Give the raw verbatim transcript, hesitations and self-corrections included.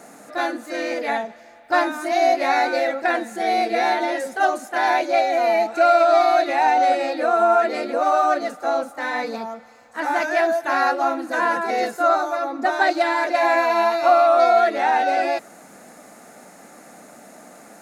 Consider, consider, consider, толстая тёля, лёля, лёля, толстая. А за тем столом, за тесовым, да бояря, оля,